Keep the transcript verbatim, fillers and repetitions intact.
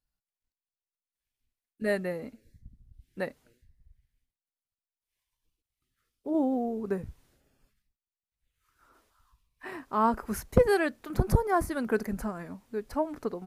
네네. 네. 오, 네. 아, 그거 스피드를 좀 천천히 하시면 그래도 괜찮아요. 그 처음부터 너무